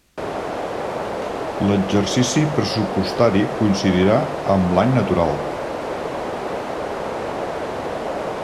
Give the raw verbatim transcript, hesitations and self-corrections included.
L'exercici pressupostari coincidirà amb l'any natural.